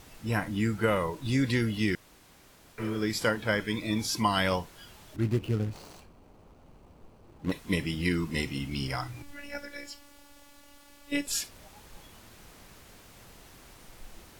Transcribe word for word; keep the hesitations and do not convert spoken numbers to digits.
Yeah, you go. You do you. Really start typing and smile. Ridiculous. M- maybe you, maybe me on many other days. It's